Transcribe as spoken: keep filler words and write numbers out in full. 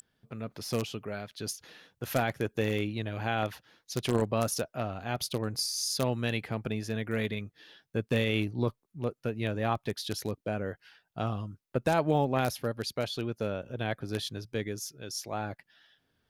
Open up the Social Graph, just the fact that they, you know, have such a robust uh, app store and so many companies integrating that they look, look that, you know, the optics just look better. Um, but that won't last forever, especially with a, an acquisition as big as, as Slack.